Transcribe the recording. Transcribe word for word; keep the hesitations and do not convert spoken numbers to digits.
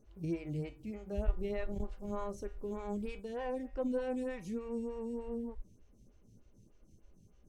Il est une barbière en France qu'on libère comme le jour.